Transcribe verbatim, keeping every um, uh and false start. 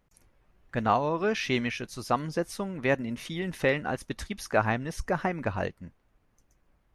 Genauere chemische Zusammensetzungen werden in vielen Fällen als Betriebsgeheimnis geheim gehalten.